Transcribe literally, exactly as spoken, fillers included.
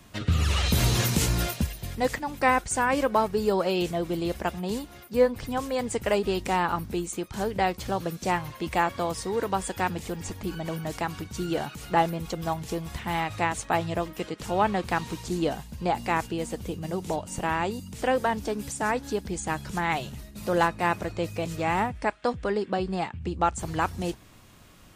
នៅក្នុងការផ្សាយរបស់ V O A នៅវេលាព្រឹកនេះយើងខ្ញុំមានសេចក្តីរាយការណ៍អំពីសៀវភៅដែលឆ្លុះបញ្ចាំងពីការតស៊ូរបស់សកម្មជនសិទ្ធិមនុស្សនៅកម្ពុជាដែលមានចំណងជើងថាការស្វែងរកយុត្តិធម៌នៅកម្ពុជាអ្នកការពារសិទ្ធិមនុស្សបកស្រាយត្រូវបានចេញផ្សាយជាភាសាខ្មែរតុលាការប្រទេសកេនយ៉ាកាត់ទោសប៉ូលីសបីនាក់ពីបទសម្លាប់មេ